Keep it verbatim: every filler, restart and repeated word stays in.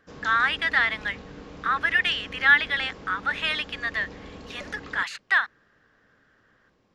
കായിക താരങ്ങൾ അവരുടെ എതിരാളികളെ അവഹേളിക്കുന്നത് എന്തു കഷ്ട.